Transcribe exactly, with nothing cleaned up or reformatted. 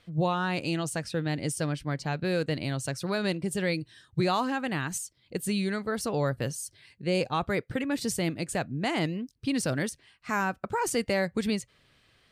why anal sex for men is so much more taboo than anal sex for women, considering we all have an ass. It's a universal orifice. They operate pretty much the same, except men, penis owners, have a prostate there, which means